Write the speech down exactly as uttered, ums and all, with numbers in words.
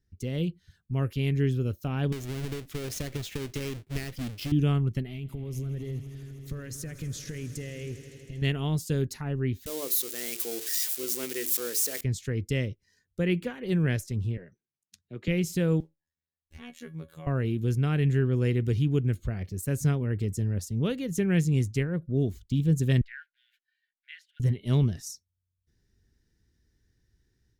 day. Mark Andrews with a thigh was limited for a second straight day. Matthew Judon with an ankle was limited for a second straight day. And then also Tyree Phillips with an ankle was limited for a second straight day. But it got interesting here. Okay, so Patrick Mekari was not injury related, but he wouldn't have practiced. That's not where it gets interesting. What gets interesting is Derek Wolfe, defensive end, missed with an illness.